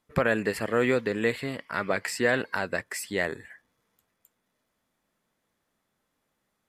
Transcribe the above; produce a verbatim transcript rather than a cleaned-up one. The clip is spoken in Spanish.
Para el desarrollo del eje abaxial-adaxial.